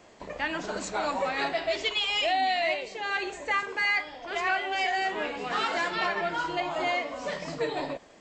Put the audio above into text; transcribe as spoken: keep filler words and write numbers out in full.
Dan nog de school van je. Is er niet één? Weet je wel, je stand back. Just go away. Stand back, what's later.